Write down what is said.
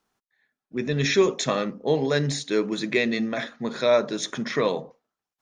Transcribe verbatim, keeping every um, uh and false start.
Within a short time, all Leinster was again in MacMurchada's control.